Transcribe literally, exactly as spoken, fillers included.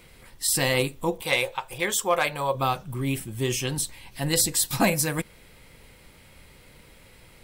say, okay, here's what I know about grief visions, and this explains everything.